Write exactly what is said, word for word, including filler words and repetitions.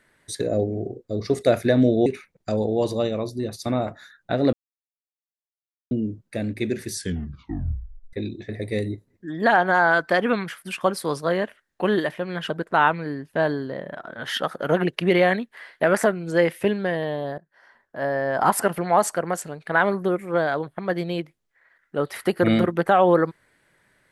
او او شفت افلامه وهو كبير، او هو صغير قصدي. اصل انا اغلب كان كبير في السن في ال- في الحكايه دي. لا انا تقريبا ما شفتوش خالص وهو صغير. كل الافلام اللي عشان بيطلع عامل فيها ال- الشخ... الراجل الكبير يعني. يعني مثلا زي فيلم آه، آه، عسكر في المعسكر مثلا، كان عامل دور آه، ابو محمد هنيدي، لو تفتكر الدور امم بتاعه